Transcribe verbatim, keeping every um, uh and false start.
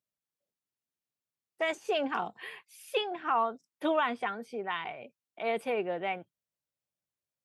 但幸好幸好突然想起来 AirTag 在